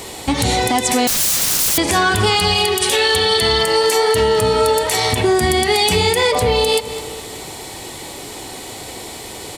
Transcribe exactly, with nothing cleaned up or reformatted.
That's where it all came true. Living in a dream.